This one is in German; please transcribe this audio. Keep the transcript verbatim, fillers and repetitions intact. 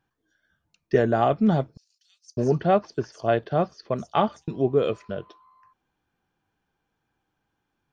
Der Laden hat montags bis freitags von achtzehn Uhr geöffnet.